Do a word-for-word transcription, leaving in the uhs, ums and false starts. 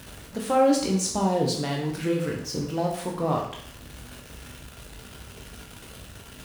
The forest inspires man with reverence and love for God.